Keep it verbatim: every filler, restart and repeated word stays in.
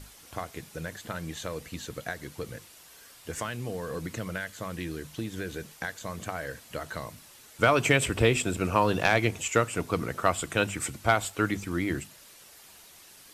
pocket the next time you sell a piece of ag equipment. To find more or become an Axon dealer, please visit axon tire dot com. Valley Transportation has been hauling ag and construction equipment across the country for the past thirty-three years.